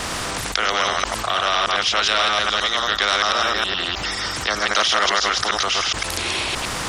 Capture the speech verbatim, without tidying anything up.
Pero bueno, ahora pensar ya en el domingo que queda de nada y, y a intentar sacar los tres puntos.